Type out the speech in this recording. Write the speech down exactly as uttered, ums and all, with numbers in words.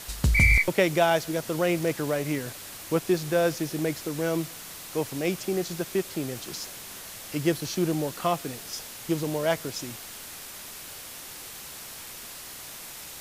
Okay guys, we got the Rainmaker right here. What this does is it makes the rim go from eighteen inches to fifteen inches. It gives the shooter more confidence, gives them more accuracy.